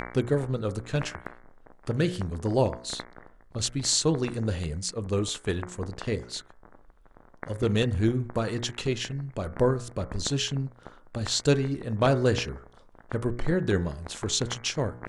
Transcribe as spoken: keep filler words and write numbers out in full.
the government of the country, the making of the laws, must be solely in the hands of those fitted for the task, of the men who, by education, by birth, by position, by study, and by leisure, have prepared their minds for such a charge.